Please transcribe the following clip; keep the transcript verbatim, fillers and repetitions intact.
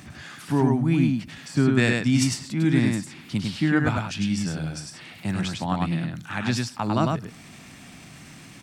for a week so that these students can hear about Jesus and respond to him. I just, I love it.